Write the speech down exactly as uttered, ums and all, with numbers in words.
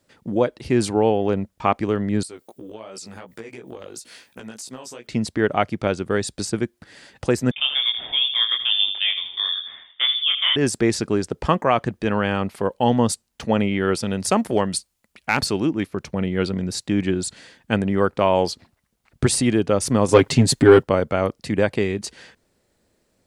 what his role in popular music was and how big it was. And that Smells Like Teen Spirit occupies a very specific place in the... It is basically as the punk rock had been around for almost twenty years, and in some forms, absolutely for twenty years. I mean, the Stooges and the New York Dolls preceded uh, Smells Like Teen Spirit by about two decades.